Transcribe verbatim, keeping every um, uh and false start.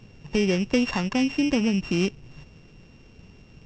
被人非常关心的问题。